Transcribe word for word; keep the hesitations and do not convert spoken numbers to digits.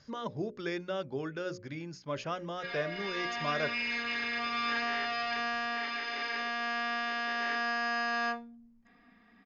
માં hoop લેનના Golders green સ્મશાનમાં તેમનું એક સ્મારક.